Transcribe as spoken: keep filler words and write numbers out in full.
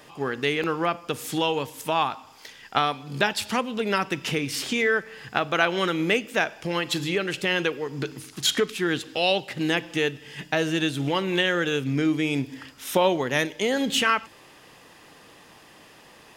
awkward. They interrupt the flow of thought. Um, that's probably not the case here, uh, but I want to make that point so that you understand that we're, Scripture is all connected as it is one narrative moving forward. And in chapter